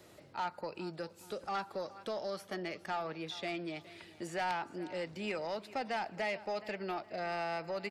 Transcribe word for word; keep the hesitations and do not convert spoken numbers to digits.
Ako, i do to, ako to ostane kao rješenje za dio otpada, da je potrebno voditi